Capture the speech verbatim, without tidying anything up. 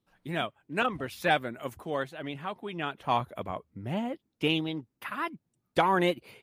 You know, number seven, of course. I mean, how can we not talk about Matt Damon? God darn it.